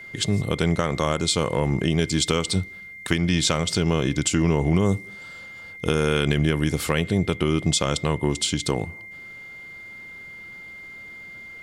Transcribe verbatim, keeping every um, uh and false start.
Og dengang drejer det sig om en af de største kvindelige sangstemmer i det tyvende århundrede, øh, nemlig Aretha Franklin, der døde den sekstende august sidste år.